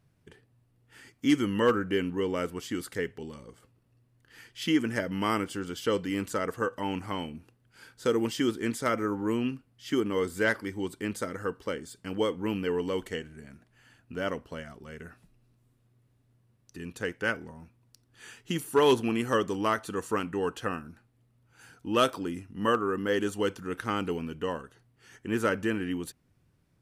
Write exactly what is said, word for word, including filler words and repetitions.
Even murder didn't realize what she was capable of. She even had monitors that showed the inside of her own home, so that when she was inside of the room, she would know exactly who was inside of her place and what room they were located in. That'll play out later. Didn't take that long. He froze when he heard the lock to the front door turn. Luckily, Murderer made his way through the condo in the dark, and his identity was